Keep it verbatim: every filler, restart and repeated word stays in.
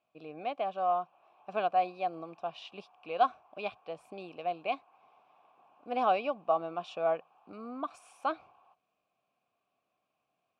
i livet mitt. Jeg er så, jeg føler at jeg er gjennom tvers lykkelig da, og hjertet smiler veldig. Men jeg har jo jobbet med meg selv masse.